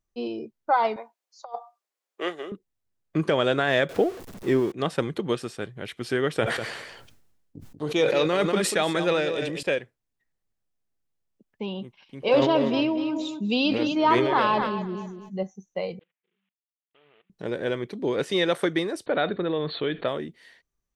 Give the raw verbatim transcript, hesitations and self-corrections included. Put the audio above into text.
Prime, só. Uhum. Então, ela é na Apple. Eu... Nossa, é muito boa essa série. Acho que você ia gostar. Tá? Porque ela não é policial, mas ela é de mistério. Sim. Então, eu já vi uns vídeos e análises dessa série. Ela, ela é muito boa. Assim, ela foi bem inesperada quando ela lançou e tal. E